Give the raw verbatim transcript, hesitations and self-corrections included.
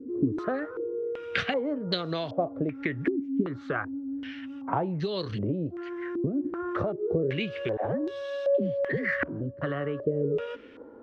ko'sa, qayerda nohaqlikka duch kelsa, ayyorlik, topqirlik bilan ishni hal qilar ekan.